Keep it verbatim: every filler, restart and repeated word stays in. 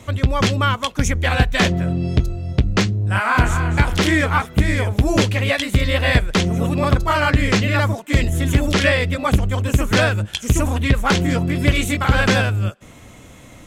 Du moins vos mains avant que je perde la tête. La rage, Arthur, Arthur, vous qui réalisez les rêves, je vous demande pas la lune ni la fortune, s'il vous plaît, aidez-moi sortir de ce fleuve. Je souffre d'une fracture pulvérisée par la veuve.